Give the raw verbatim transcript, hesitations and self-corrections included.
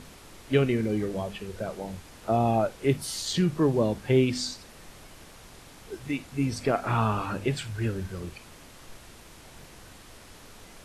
You don't even know you're watching it that long. Uh, it's super well paced. The, these guys, ah, it's really, really good.